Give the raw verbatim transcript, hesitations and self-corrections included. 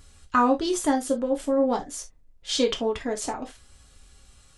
I'll be sensible for once, she told herself.